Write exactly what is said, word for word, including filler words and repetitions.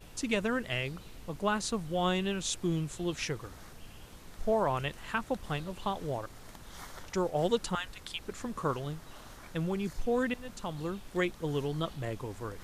Together an egg, a glass of wine, and a spoonful of sugar. Pour on it half a pint of hot water. Stir all the time to keep it from curdling, and when you pour it in a tumbler, grate a little nutmeg over it.